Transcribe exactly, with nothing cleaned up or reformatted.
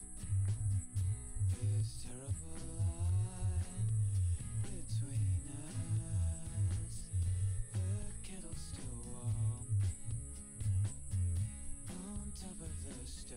This terrible line between us, the kettle's still warm on top of the stove.